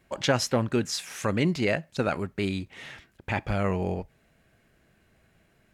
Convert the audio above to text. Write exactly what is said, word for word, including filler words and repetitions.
not just on goods from India, so that would be pepper or